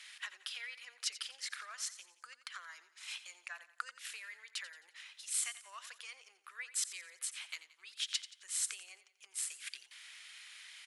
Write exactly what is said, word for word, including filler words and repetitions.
Having carried him to King's Cross in good time and got a good fare in return, he set off again in great spirits and reached the stand in safety.